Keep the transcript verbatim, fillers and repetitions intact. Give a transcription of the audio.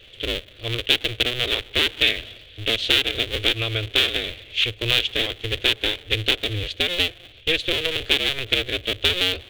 Am împreună la toate dosarele guvernamentale și cunoaște activitatea din toate ministerele. Este un om în care am încredere totală,